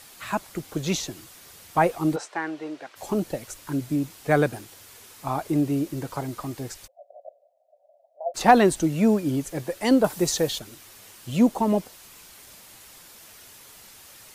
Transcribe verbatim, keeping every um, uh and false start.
have to position by understanding that context and be relevant uh, in the in the current context. My challenge to you is, at the end of this session, you come up